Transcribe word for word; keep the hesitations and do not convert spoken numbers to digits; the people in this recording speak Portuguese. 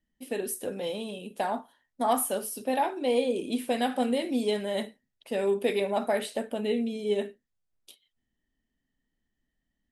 mamíferos também e tal. Nossa, eu super amei. E foi na pandemia, né? Que eu peguei uma parte da pandemia.